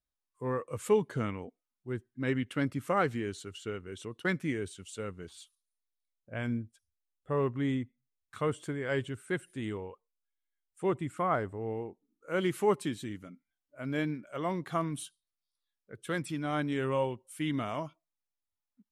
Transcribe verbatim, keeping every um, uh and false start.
or a full colonel with maybe twenty-five years of service or twenty years of service, and probably close to the age of fifty or forty-five or early forties even. And then along comes a twenty-nine-year-old female